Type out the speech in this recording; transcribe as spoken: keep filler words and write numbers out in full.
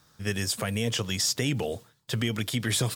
that is financially stable to be able to keep yourself